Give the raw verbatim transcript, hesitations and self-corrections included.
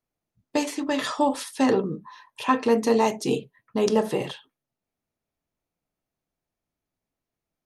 Beth yw eich hoff ffilm, rhaglen deledu neu lyfr?